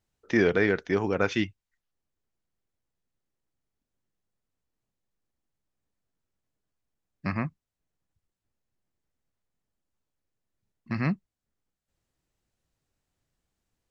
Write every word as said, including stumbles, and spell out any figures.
divertido, era divertido jugar así. Ujú, ujú.